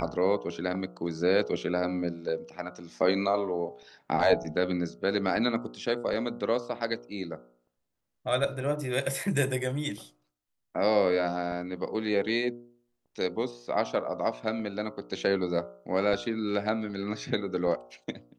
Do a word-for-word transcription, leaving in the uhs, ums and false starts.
المحاضرات واشيل هم الكويزات واشيل هم الامتحانات الفاينل، وعادي ده بالنسبه لي، مع ان انا كنت شايفه ايام الدراسه حاجه تقيله. اه لا دلوقتي ده ده جميل. اه يعني بقول يا ريت، بص عشر اضعاف هم اللي انا كنت شايله ده، ولا اشيل هم من اللي انا شايله دلوقتي.